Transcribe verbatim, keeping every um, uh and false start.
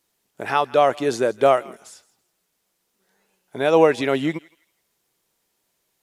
And how dark is that darkness? In other words, you know, you can